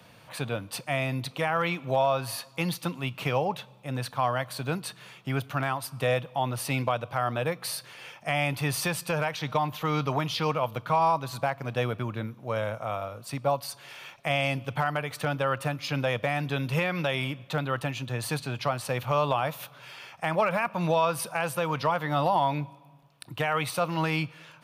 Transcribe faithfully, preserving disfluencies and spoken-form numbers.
accident, and Gary was instantly killed in this car accident. He was pronounced dead on the scene by the paramedics, and his sister had actually gone through the windshield of the car. This is back in the day where people didn't wear uh, seatbelts, and the paramedics turned their attention, they abandoned him, they turned their attention to his sister to try and save her life. And what had happened was, as they were driving along, Gary suddenly